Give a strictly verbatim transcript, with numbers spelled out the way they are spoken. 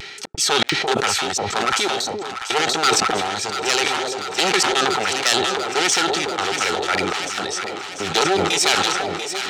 Episodio de perfiles informativos. Deben tomarse como una señal legal. El respaldo comercial debe ser utilizado para evitar inversiones. Yo no utilizarlo.